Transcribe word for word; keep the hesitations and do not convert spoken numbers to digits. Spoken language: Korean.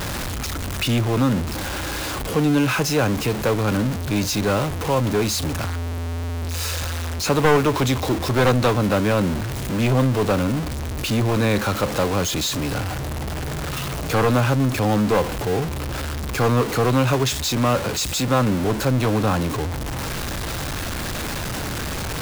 비혼은 혼인을 하지 않겠다고 하는 의지가 포함되어 있습니다. 사도 바울도 굳이 구, 구별한다고 한다면 미혼보다는 비혼에 가깝다고 할 수 있습니다. 결혼을 한 경험도 없고 결혼, 결혼을 하고 싶지만, 싶지만 못한 경우도 아니고